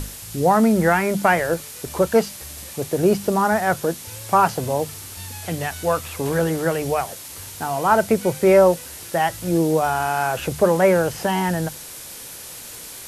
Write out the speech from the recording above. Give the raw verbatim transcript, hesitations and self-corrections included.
Warming, drying fire the quickest with the least amount of effort possible, and that works really, really well. Now, a lot of people feel that you uh, should put a layer of sand in.